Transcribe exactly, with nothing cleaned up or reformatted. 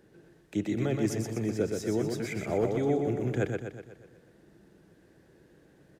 geht immer die Synchronisation zwischen Audio und Untertitel.